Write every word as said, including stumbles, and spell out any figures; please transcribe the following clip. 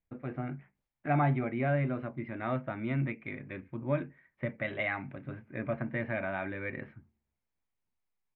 pues son la mayoría de los aficionados también de que del fútbol se pelean, pues entonces es bastante desagradable ver eso.